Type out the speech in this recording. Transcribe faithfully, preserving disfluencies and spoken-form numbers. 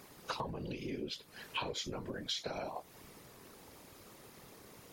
commonly used house numbering style.